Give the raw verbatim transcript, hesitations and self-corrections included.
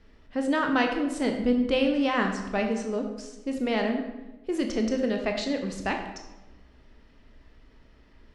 Has not my consent been daily asked by his looks, his manner, his attentive and affectionate respect?